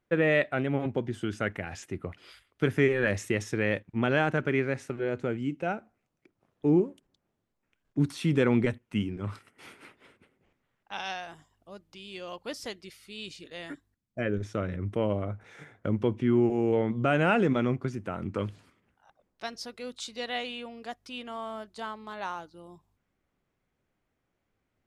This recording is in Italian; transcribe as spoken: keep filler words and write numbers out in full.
Andiamo un po' più sul sarcastico. Preferiresti essere malata per il resto della tua vita o uccidere un gattino? Eh, oddio, questo è difficile. Eh, lo so, è un po', è un po' più banale, ma non così tanto. Penso che ucciderei un gattino già ammalato.